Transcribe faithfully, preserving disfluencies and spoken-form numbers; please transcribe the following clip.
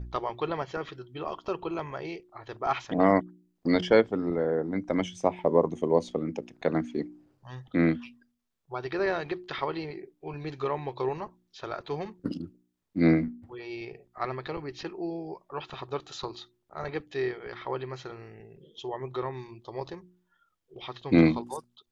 طبعا كل ما تساعد في تتبيله اكتر كل ما ايه هتبقى احسن كمان. اه انا شايف ال- اللي انت ماشي صح برضه في الوصفة اللي انت بتتكلم فيه. مم. امم. وبعد كده جبت حوالي قول مية جرام مكرونه سلقتهم، امم. وعلى ما كانوا بيتسلقوا رحت حضرت الصلصه. انا جبت حوالي مثلا سبعمية جرام طماطم وحطيتهم في امم. الخلاط،